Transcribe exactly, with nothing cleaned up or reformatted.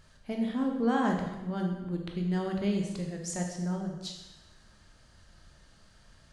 And how glad one would be nowadays to have such knowledge.